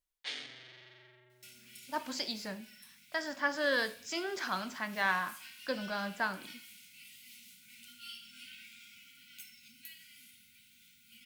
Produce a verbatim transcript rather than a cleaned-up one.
他不是医生，但是他是经常参加各种各样的葬礼。